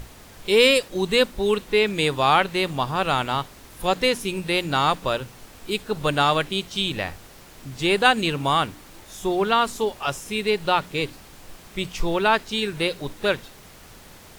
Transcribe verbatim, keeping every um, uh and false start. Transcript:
एह् उदयपुर ते मेवाड़ दे महाराणा फ़तेह सिंह दे नांऽ पर इक बनावटी झील ऐ, जेह्‌दा निर्मान सोलां सौ अस्सी दे द्हाके च पिछोला झील दे उत्तर च